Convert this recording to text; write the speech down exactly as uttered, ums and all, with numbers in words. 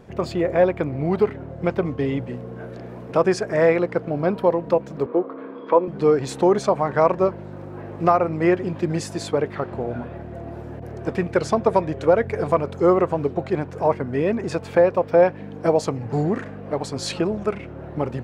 Dan zie je eigenlijk een moeder met een baby. Dat is eigenlijk het moment waarop dat de boek van de historische avant-garde naar een meer intimistisch werk gaat komen. Het interessante van dit werk en van het oeuvre van de boek in het algemeen is het feit dat hij, hij was een boer, hij was een schilder, maar die